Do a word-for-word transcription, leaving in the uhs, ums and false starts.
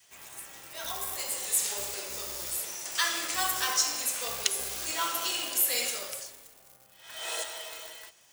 We are all sent to this world for a purpose, and we can't achieve this purpose without Him who sent us.